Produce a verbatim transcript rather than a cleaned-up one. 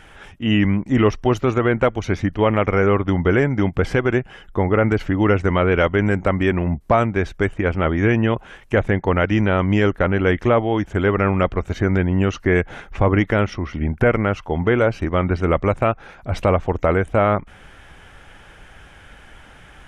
Y, y los puestos de venta pues se sitúan alrededor de un Belén, de un pesebre, con grandes figuras de madera. Venden también un pan de especias navideño que hacen con harina, miel, canela y clavo, y celebran una procesión de niños que fabrican sus linternas con velas y van desde la plaza hasta la fortaleza